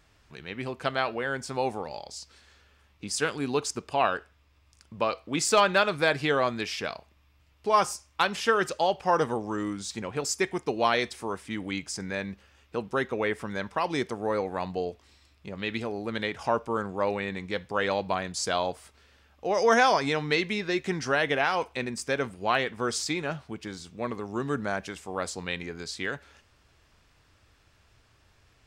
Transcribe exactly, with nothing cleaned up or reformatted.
Maybe he'll come out wearing some overalls. He certainly looks the part, but we saw none of that here on this show. Plus, I'm sure it's all part of a ruse. You know, he'll stick with the Wyatts for a few weeks, and then he'll break away from them, probably at the Royal Rumble. You know, maybe he'll eliminate Harper and Rowan and get Bray all by himself. Or, or hell, you know, maybe they can drag it out, and instead of Wyatt versus Cena, which is one of the rumored matches for WrestleMania this year,